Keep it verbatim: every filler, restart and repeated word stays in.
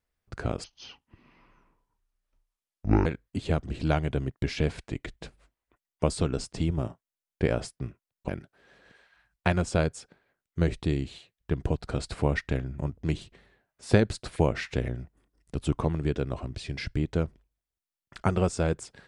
Podcasts. Weil ich habe mich lange damit beschäftigt. Was soll das Thema der ersten sein? Einerseits möchte ich den Podcast vorstellen und mich selbst vorstellen. Dazu kommen wir dann noch ein bisschen später. Andererseits